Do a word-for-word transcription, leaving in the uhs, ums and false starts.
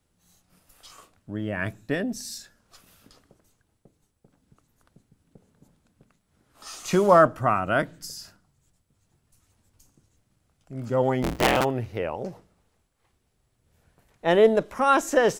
reactants to our products going downhill. And in the process,